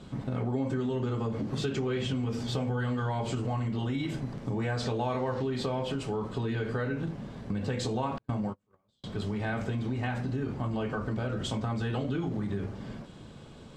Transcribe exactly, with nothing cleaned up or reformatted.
Uh, we're going through a little bit of a, a situation with some of our younger officers wanting to leave. We ask a lot of our police officers. We're C A L E A accredited, and it takes a lot to come work for us because we have things we have to do, unlike our competitors. Sometimes they don't do what we do.